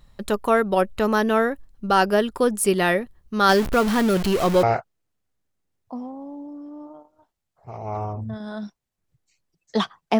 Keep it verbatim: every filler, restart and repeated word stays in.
কৰ্ণাটকৰ বৰ্তমানৰ বাগলকোট জিলাৰ মালপ্ৰভা নদী অৱবাহিকাত অৱস্থিত।